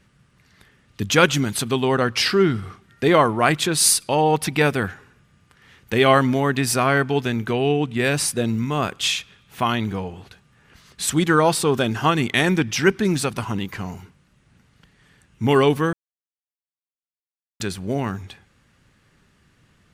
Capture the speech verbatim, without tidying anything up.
The judgments of the Lord are true. They are righteous altogether. They are more desirable than gold, yes, than much fine gold. Sweeter also than honey and the drippings of the honeycomb. Moreover, is warned,